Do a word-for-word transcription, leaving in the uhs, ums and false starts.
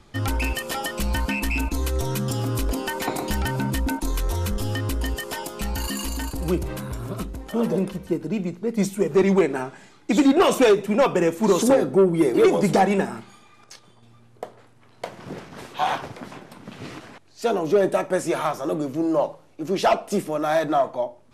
Wait, don't drink it yet. Leave it. Let it swear very well now. If it did not swear, it will not bear food or so. Swear, go where? Leave the garden now. Si on enjoy enter person house, I no go even knock. If we shout thief on our head now, call.